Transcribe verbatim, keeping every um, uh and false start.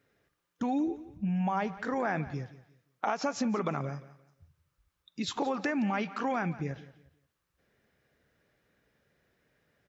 To micro ampere, ऐसा symbol बना हुआ है, इसको बोलते हैं माइक्रो एम्पियर।